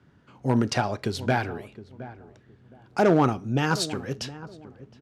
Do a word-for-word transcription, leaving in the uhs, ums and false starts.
or Metallica's Battery. I don't want to master it.